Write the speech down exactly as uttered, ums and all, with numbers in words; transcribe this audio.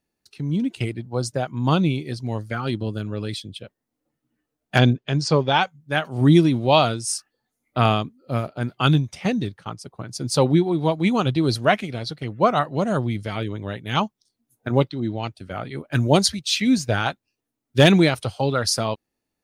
communicated was that money is more valuable than relationship. And and so that that really was um, uh, an unintended consequence. And so we, we what we want to do is recognize, okay, what are what are we valuing right now, and what do we want to value? And once we choose that, then we have to hold ourselves